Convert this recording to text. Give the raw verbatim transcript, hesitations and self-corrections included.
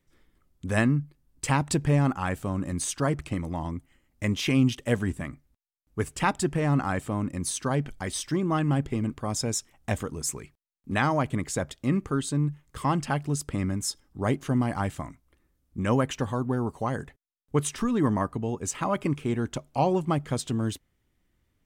Then, Tap to Pay on iPhone and Stripe came along and changed everything. With Tap to Pay on iPhone and Stripe, I streamlined my payment process effortlessly. Now I can accept in-person, contactless payments right from my iPhone. No extra hardware required. What's truly remarkable is how I can cater to all of my customers.